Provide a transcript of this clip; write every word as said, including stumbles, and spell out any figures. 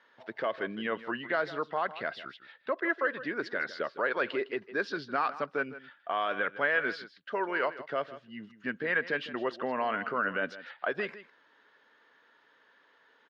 the cuff, and you know, for you guys that are podcasters, don't be afraid to do this kind of stuff, right? Like it, it this is not something uh, that a plan is totally off the cuff. If you've been paying attention to what's going on in current events, I think